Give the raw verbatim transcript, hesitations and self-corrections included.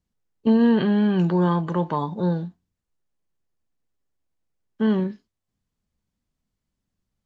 음, 음, 뭐야, 물어봐. 어. 음.